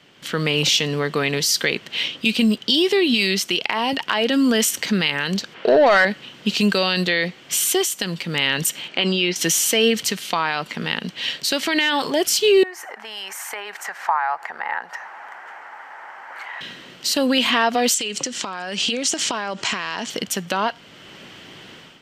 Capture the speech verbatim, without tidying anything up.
information we're going to scrape. You can either use the add item list command, or you can go under system commands and use the save to file command. So for now, let's use the save to file command. So we have our save to file. Here's the file path. It's a dot